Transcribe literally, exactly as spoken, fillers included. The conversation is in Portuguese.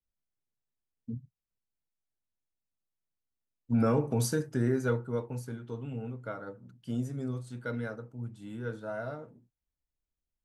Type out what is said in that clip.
Não, com certeza, é o que eu aconselho todo mundo, cara. Quinze minutos de caminhada por dia já